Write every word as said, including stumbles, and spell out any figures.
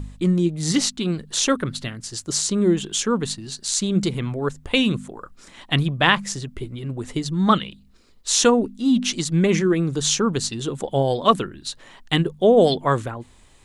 In the existing circumstances, the singer's services seem to him worth paying for, and he backs his opinion with his money. So each is measuring the services of all others, and all are valuable.